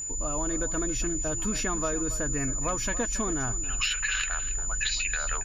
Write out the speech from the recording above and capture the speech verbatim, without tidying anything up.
ئەوانەی بە تەمەنیشن تووشیان ڤایرۆسە دێن ڕەوشەکە چۆنە؟ ڕەوشەکە خراپە مەترسیدارە و